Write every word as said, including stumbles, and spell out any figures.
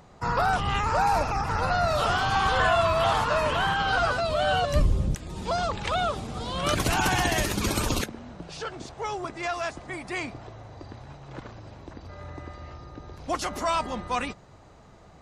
Shouldn't screw with the L S P D! What's your problem, buddy?